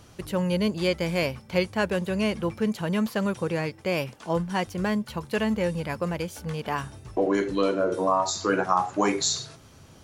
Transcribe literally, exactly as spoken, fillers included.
총리는 이에 대해 델타 변종의 높은 전염성을 고려할 때 엄하지만 적절한 대응이라고 말했습니다. What we have learned over the last three and a half weeks